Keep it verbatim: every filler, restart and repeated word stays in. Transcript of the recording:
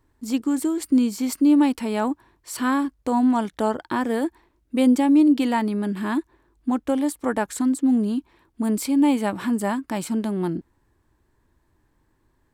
जिगुजौ स्निजिस्नि मायथाइयाव, शाह, टम अल्टर आरो बेन्जामिन गिलानीमोनहा म'टलेस प्र'डाक्शन्स मुंनि मोनसे नायजाब हानजा गायसनदोंमोन।